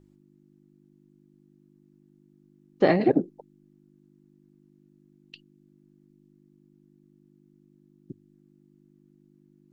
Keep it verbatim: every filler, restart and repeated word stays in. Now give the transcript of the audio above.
Sério?